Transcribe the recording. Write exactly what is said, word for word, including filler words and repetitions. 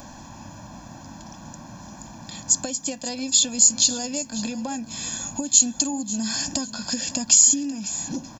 Спасти отравившегося человека грибами очень трудно, так как их токсины